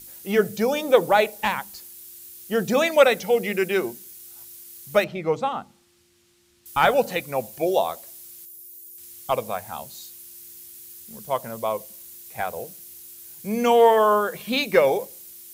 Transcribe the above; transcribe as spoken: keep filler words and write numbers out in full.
You're doing the right act. You're doing what I told you to do. But he goes on. I will take no bullock out of thy house. We're talking about cattle. Nor he goat